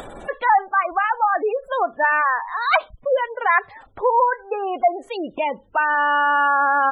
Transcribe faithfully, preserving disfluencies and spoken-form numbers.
เกินไปว่าบอที่สุดอ่ะเพื่อนรักพูดดีเป็นสี่แก่ปาก